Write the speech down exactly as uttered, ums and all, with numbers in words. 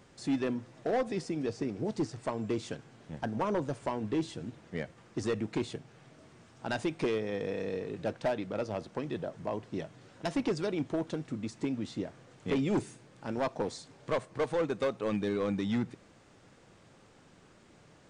See them, all these things they're saying, what is the foundation? Yeah. And one of the foundation yeah. is education. And I think uh, Doctor Baraza has pointed about here. And I think it's very important to distinguish here yeah. the youth and workers. Prof, Prof, hold the thought on the on the youth.